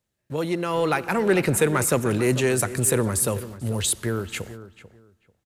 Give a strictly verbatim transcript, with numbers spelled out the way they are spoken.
Well, you know, like, I don't really consider myself religious. I consider myself more spiritual.